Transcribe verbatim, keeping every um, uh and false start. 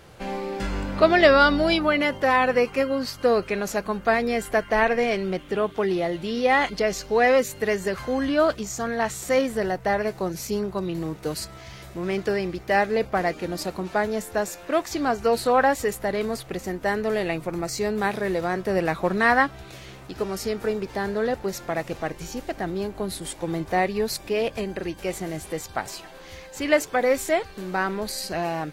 ¿Cómo le va? Muy buena tarde, qué gusto que nos acompañe esta tarde en Metrópoli al Día. Ya es jueves tres de julio y son las seis de la tarde con cinco minutos. Momento de invitarle para que nos acompañe estas próximas dos horas. Estaremos presentándole la información más relevante de la jornada y como siempre invitándole pues para que participe también con sus comentarios que enriquecen este espacio. Si les parece, vamos a